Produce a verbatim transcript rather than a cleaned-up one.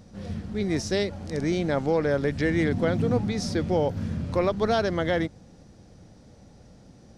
Quindi se Rina vuole alleggerire il quarantuno bis può collaborare magari